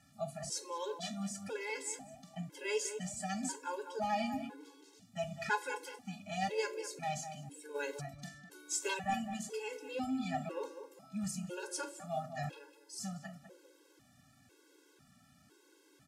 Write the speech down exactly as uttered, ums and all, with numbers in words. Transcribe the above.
of a small juice glass and traced the sun's outline, then covered the area with masking fluid, starting with cadmium yellow, using lots of water so that